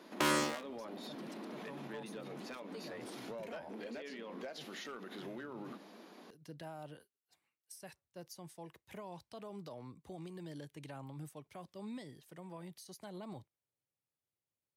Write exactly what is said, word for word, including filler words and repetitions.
Other ones, it really doesn't sound the same. Well, that, that's, that's for sure, because when we were... Det där sättet som folk pratade om dem påminner mig lite grann om hur folk pratade om mig, för de var ju inte så snälla mot.